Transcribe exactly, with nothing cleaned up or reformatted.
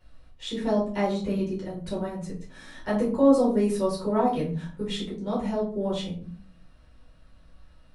She felt agitated and tormented, and the cause of this was Kuragin, whom she could not help watching.